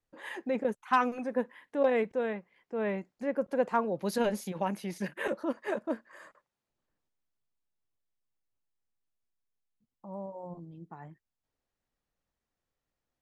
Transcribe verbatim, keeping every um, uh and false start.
那个汤，这个对对对，这个这个汤我不是很喜欢，其实。哦，明白。